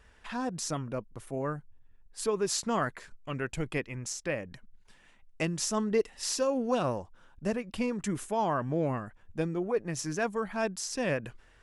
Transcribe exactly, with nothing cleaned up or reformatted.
had summed up before, so the Snark undertook it instead, and summed it so well that it came to far more than the witnesses ever had said.